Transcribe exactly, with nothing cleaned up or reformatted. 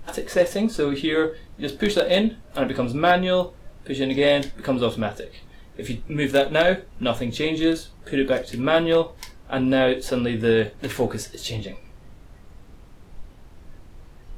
automatic setting. So here you just push that in and it becomes manual, push it in again, it becomes automatic. If you move that now, nothing changes, put it back to manual, and now suddenly the, the focus is changing.